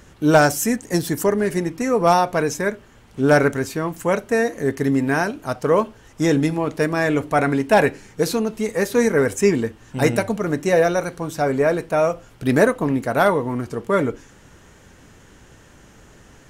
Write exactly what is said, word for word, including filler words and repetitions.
La C I D en su informe definitivo va a aparecer la represión fuerte, el criminal, atroz, y el mismo tema de los paramilitares. Eso, no tiene, eso es irreversible. Uh-huh. Ahí está comprometida ya la responsabilidad del Estado, primero con Nicaragua, con nuestro pueblo.